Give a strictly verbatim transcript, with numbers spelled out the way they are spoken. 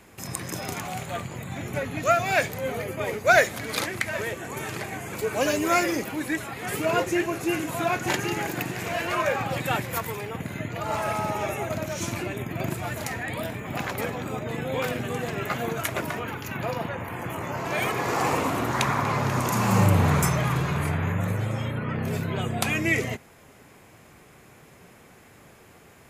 Wanyanyueni. Siachi hivyo chini, siachi chini. Shika, shika hapo meno. Nini?